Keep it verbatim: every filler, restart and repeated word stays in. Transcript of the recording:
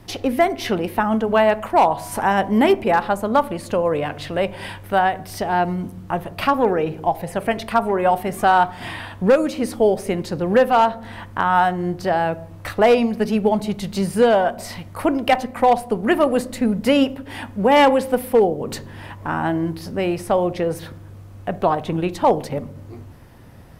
eventually found a way across. Uh, Napier has a lovely story actually, that um, a cavalry officer, a French cavalry officer, rode his horse into the river and uh, claimed that he wanted to desert. He couldn't get across, the river was too deep, where was the ford? And the soldiers obligingly told him.